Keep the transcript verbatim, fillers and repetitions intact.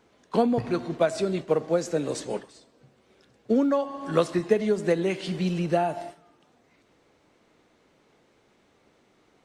como preocupación y propuesta en los foros. Uno, los criterios de elegibilidad.